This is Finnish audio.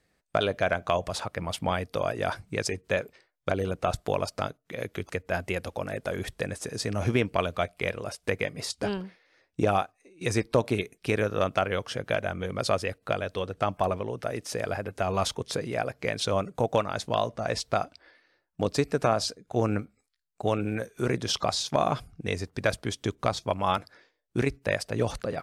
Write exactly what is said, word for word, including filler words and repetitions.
välillä käydään kaupassa hakemassa maitoa ja, ja sitten välillä taas puolestaan kytketään tietokoneita yhteen. Että siinä on hyvin paljon kaikkea erilaista tekemistä. Mm. Ja, ja sitten toki kirjoitetaan tarjouksia, käydään myymässä asiakkaille ja tuotetaan palveluita itse ja lähetetään laskut sen jälkeen. Se on kokonaisvaltaista. Mutta sitten taas kun, kun yritys kasvaa, niin sitten pitäisi pystyä kasvamaan yrittäjästä johtaja,